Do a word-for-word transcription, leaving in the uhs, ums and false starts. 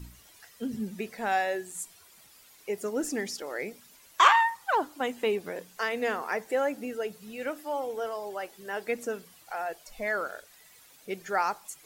because it's a listener story. Ah, my favorite. I know. I feel like these like beautiful little like nuggets of uh, terror get dropped